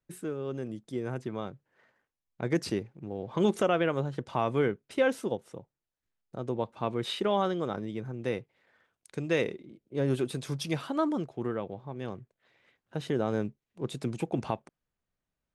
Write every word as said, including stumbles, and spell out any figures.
스는 있긴 하지만, 아, 그치. 뭐, 한국 사람이라면 사실 밥을 피할 수가 없어. 나도 막 밥을 싫어하는 건 아니긴 한데, 근데, 야, 요즘 둘 중에 하나만 고르라고 하면, 사실 나는 어쨌든 무조건 밥